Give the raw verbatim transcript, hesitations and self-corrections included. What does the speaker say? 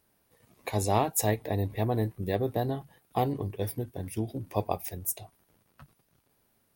Kazaa zeigt einen permanenten Werbebanner an und öffnet beim Suchen Pop-up-Fenster.